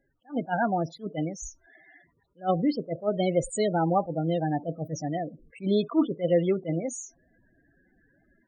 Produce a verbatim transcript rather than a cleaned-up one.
Quand mes parents m'ont inscrit au tennis, leur but, c'était pas d'investir dans moi pour devenir un athlète professionnel. Puis les coûts qui étaient reliés au tennis,